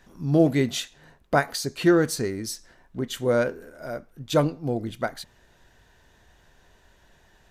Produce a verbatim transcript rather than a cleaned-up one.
mortgage-backed securities, which were uh, junk mortgage-backed.